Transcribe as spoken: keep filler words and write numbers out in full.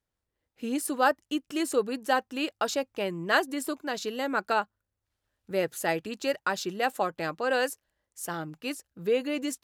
ही सुवात इतली सोबीत जातली अशें केन्नाच दिसूंक नाशिल्लें म्हाका. वॅबसायटीचेर आशिल्ल्या फोट्यांपरस सामकीच वेगळी दिसता!